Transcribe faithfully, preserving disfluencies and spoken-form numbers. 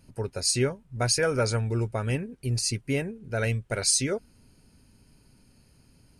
aportació va ser el desenvolupament incipient de la impressió